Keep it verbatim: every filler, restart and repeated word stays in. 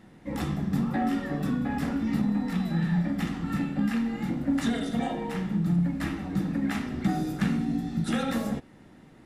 Cheers, come on.